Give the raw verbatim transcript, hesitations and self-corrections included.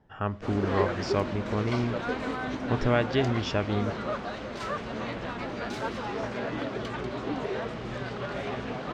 هم پول را حساب می‌کنیم متوجه می‌شویم